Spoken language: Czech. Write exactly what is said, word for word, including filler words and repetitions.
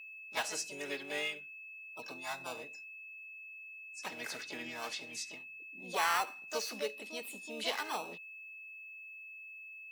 Dá se s těmi lidmi o tom nějak bavit? S těmi, co chtěli být na vašem místě? Já to subjektivně cítím, že ano.